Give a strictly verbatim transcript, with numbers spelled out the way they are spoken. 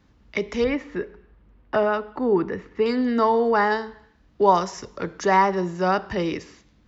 It is a good thing no one was addressed the place.